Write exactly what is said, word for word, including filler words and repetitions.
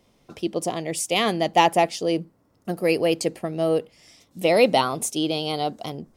people to understand that that's actually a great way to promote very balanced eating and a, and